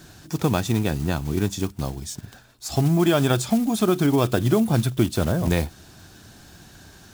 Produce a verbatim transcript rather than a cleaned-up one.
부터 마시는 게 아니냐 뭐 이런 지적도 나오고 있습니다. 선물이 아니라 청구서를 들고 갔다 이런 관측도 있잖아요. 네.